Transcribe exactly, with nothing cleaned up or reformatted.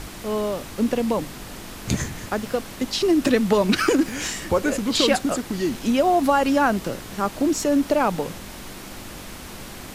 uh, întrebăm. Adică pe cine întrebăm? Poate să duci o discuție cu ei. E o variantă. Acum se întreabă.